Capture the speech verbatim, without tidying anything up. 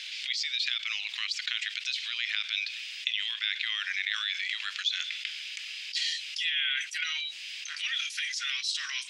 We see this happen all across the country, but this really happened in your backyard in an area that you represent. Yeah, you know, one of the things that I'll start off